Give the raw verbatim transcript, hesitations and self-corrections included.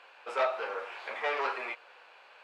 up there and handle it in the